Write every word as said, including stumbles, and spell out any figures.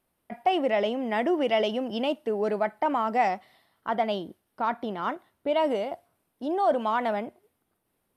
கட்டை விரலையும் நடு விரலையும் இணைத்து ஒரு வட்டமாக அதனை காட்டினான். பிறகு இன்னொரு மாணவன்